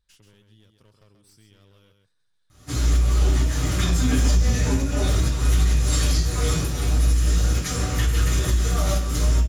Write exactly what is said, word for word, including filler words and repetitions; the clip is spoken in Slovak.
Švédi a trocha Rusi, ale...